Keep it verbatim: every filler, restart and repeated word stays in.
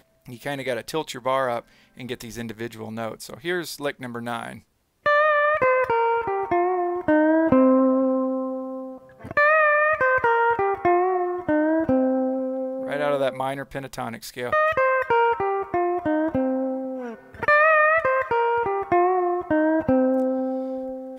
you kind of got to tilt your bar up and get these individual notes. So here's lick number nine. Right out of that minor pentatonic scale.